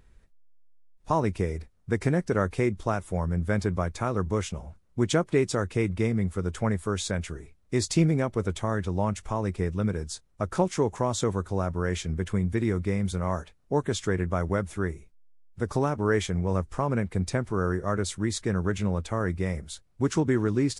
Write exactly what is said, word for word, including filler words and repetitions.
Polycade, the connected arcade platform invented by Tyler Bushnell, which updates arcade gaming for the twenty-first century, is teaming up with Atari to launch Polycade Limiteds, a cultural crossover collaboration between video games and art, orchestrated by Web three. The collaboration will have prominent contemporary artists reskin original Atari games, which will be released